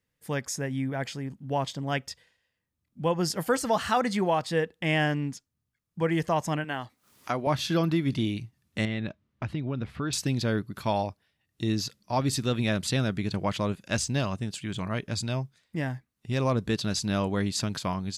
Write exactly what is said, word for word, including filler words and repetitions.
flicks that you actually watched and liked. What was, or first of all, how did you watch it, and what are your thoughts on it now? I watched it on D V D, and I think one of the first things I recall is obviously loving Adam Sandler because I watched a lot of S N L. I think that's what he was on, right? S N L? Yeah. He had a lot of bits on S N L where he sung songs,